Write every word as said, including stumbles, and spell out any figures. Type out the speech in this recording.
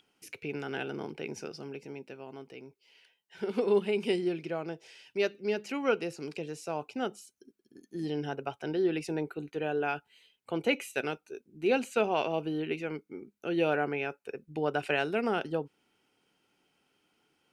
pinnarna eller någonting så, som liksom inte var någonting att hänga i julgranen. Men jag, men jag tror att det som kanske saknats i den här debatten, det är ju liksom den kulturella kontexten. Att dels så har, har vi ju liksom att göra med att båda föräldrarna jobbar